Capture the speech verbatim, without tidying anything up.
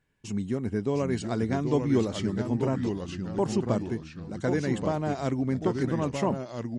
millones de dólares alegando violación de contrato. Por su parte, la cadena hispana argumentó que Donald Trump